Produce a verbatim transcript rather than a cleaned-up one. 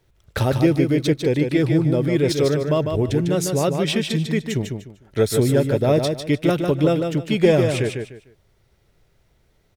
ખાદ્ય વિવેચક તરીકે, હું નવી રેસ્ટોરન્ટમાં ભોજનના સ્વાદ વિશે ચિંતિત છું. રસોઈયા કદાચ કેટલાક પગલાં ચૂકી ગયા હશે.